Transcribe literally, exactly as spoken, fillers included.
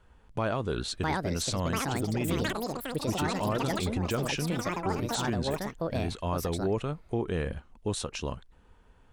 By others, it By has others, been assigned to the medium, which is either in conjunction or extrinsic, and is either water or air, or or, or such like.